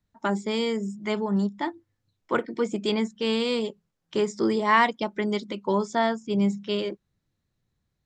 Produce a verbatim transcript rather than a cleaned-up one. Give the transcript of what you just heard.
pases de bonita, porque pues si tienes que, que estudiar, que aprenderte cosas, tienes que